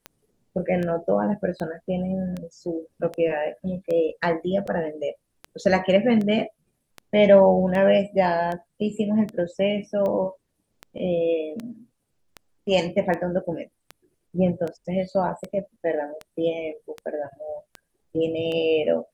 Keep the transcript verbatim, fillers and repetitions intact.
porque no todas las personas tienen sus propiedades como que al día para vender. O sea, las quieres vender, pero una vez ya hicimos el proceso, eh, te, te falta un documento. Y entonces eso hace que perdamos tiempo, perdamos dinero,